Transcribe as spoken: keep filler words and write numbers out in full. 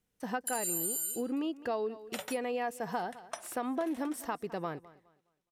सहकारिणी उर्मी कौल् इत्यनया सह सम्बन्धं स्थापितवान्।